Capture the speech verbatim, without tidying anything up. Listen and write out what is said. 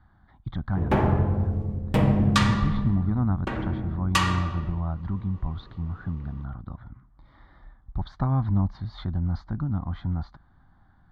i czekają. Pieśń mówiono nawet w czasie wojny, że była drugim polskim hymnem narodowym. Powstała w nocy z siedemnastego na osiemnasty